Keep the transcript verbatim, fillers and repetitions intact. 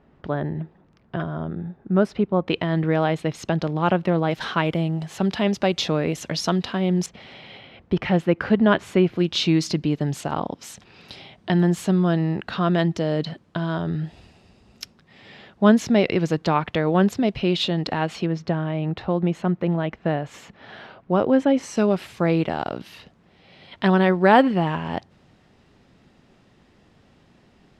discipline. Um, most people at the end realize they've spent a lot of their life hiding, sometimes by choice or sometimes because they could not safely choose to be themselves. And then someone commented, um, once my, it was a doctor, once my patient as he was dying told me something like this: "What was I so afraid of?" And when I read that,